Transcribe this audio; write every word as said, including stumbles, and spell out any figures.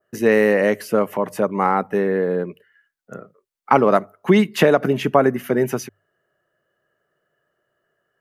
ex forze armate. Allora, qui c'è la principale differenza